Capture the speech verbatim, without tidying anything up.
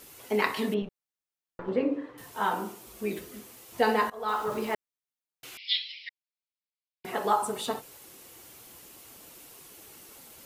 and that can be challenging. Um, we've done that a lot where we had had lots of shut